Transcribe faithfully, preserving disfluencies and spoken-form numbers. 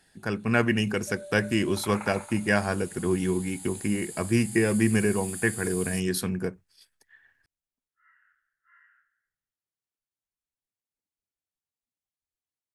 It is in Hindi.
कल्पना भी नहीं कर सकता कि उस वक्त आपकी क्या हालत हुई होगी, क्योंकि अभी के अभी मेरे रोंगटे खड़े हो रहे हैं ये सुनकर।